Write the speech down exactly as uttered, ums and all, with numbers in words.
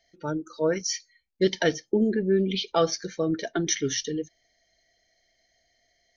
Bahnkreuz wird als ungewöhnlich ausgeformte Anschlussstelle